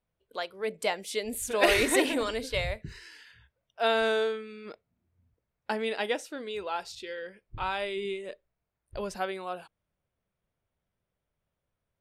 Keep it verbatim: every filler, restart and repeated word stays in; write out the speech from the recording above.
like, redemption stories that you want to share? Um, I mean, I guess for me last year, I was having a lot of